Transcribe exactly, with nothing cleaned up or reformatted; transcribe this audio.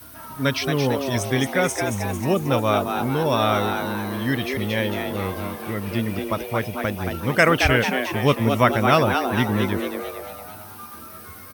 Начну издалека, с вводного, ну, а Юрич меня э, где-нибудь подхватит, поддержит. Ну, короче, вот мы два канала, Лига Медиа.